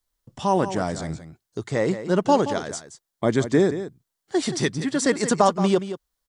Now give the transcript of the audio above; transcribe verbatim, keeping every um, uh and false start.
Apologizing. Okay, then apologize. I just did. No, you didn't. You just said it's about me.